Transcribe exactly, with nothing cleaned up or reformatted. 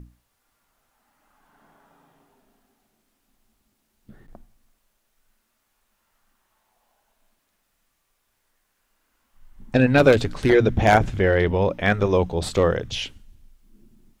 and another to clear the path variable and the local storage.